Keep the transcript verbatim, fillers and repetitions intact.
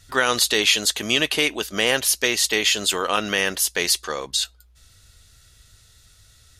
ground stations communicate with manned space stations or unmanned space probes.